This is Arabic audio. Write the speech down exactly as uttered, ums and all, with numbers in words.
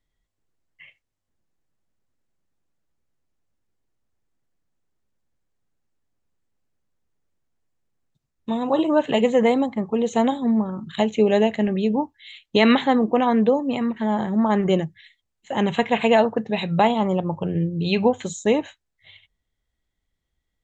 ما انا بقول لك بقى، في الاجازه دايما كان كل سنه هم خالتي وولادها كانوا بيجوا، يا اما احنا بنكون عندهم يا اما احنا هم عندنا. انا فاكره حاجه قوي كنت بحبها، يعني لما كانوا بيجوا في الصيف